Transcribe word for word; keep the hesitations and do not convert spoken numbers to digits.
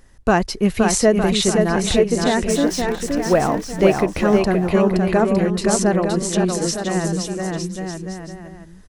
But if he but said if they should said not pay the taxes, taxes, well, they well, could count they on the Roman governor to settle with Jesus then.